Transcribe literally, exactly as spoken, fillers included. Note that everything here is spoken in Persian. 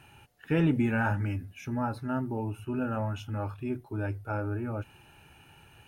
خیلی بیرحمین. شما اصلا با اصول روانشناختی کودکپروری آشنا